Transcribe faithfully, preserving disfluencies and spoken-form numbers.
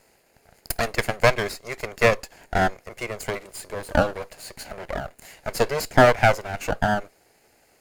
and different vendors, you can get um, impedance ratings that goes all the way up to six hundred ohm. And so this card has an actual ohm